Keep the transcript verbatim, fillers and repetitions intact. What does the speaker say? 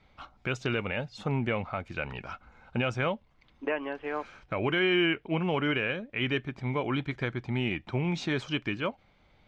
베스트 십일의 손병하 기자입니다. 안녕하세요. 네, 안녕하세요. 자, 월요일, 오는 월요일에 A 대표팀과 올림픽 대표팀이 동시에 소집되죠?